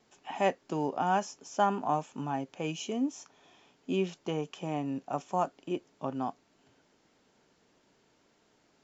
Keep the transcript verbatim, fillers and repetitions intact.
had to ask some of my patients if they can afford it or not.